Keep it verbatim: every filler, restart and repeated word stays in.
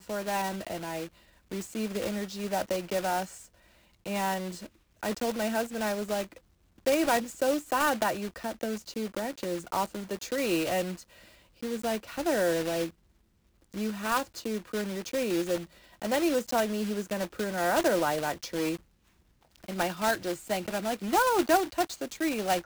for them, and I receive the energy that they give us. And I told my husband, I was like, babe, I'm so sad that you cut those two branches off of the tree. And he was like, Heather, like, you have to prune your trees. And, and then he was telling me he was going to prune our other lilac tree. And my heart just sank. And I'm like, no, don't touch the tree. Like,